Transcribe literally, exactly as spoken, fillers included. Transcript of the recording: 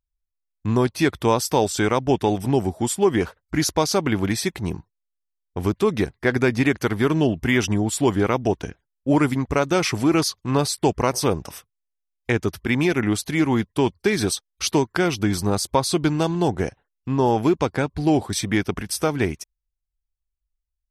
Но те, кто остался и работал в новых условиях, приспосабливались и к ним. В итоге, когда директор вернул прежние условия работы, уровень продаж вырос на сто процентов. Этот пример иллюстрирует тот тезис, что каждый из нас способен на многое, но вы пока плохо себе это представляете.